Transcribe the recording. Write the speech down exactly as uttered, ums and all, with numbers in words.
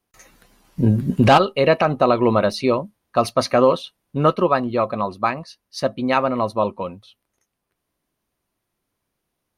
Dalt era tanta l'aglomeració que els pescadors, no trobant lloc en els bancs, s'apinyaven en els balcons.